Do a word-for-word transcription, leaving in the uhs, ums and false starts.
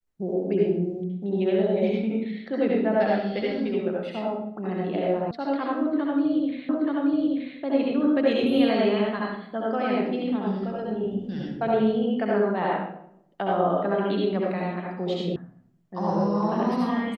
โหบิ่มมีเยอะเลยคือบิ่มจะแบบเป็นฟิลแบบชอบงาน ดี ไอ วาย ชอบทำนู่นทำนี่นู่นทำนี่ประดิษฐ์นู่นประดิษฐ์นี่อะไรเงี้ยค่ะแล้วก็อย่างที่ทำก็จะมีตอนนี้กำลังแบบเอ่อกำลังอินกับการถักโครเชต์อ๋อใช่